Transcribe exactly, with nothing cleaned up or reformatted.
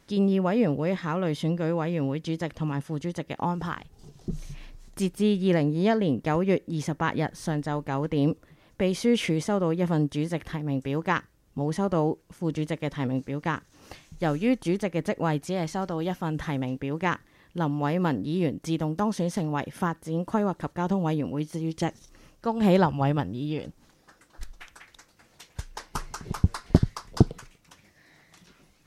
建議委員會考慮選舉委員會主席同埋副主席嘅安排。截至二零二一年九月二十八日上晝九點，秘書處收到一份主席提名表格，冇收到副主席嘅提名表格。由於主席嘅職位只係收到一份提名表格，林偉文議員自動當選成為發展規劃及交通委員會主席。恭喜林偉文議員。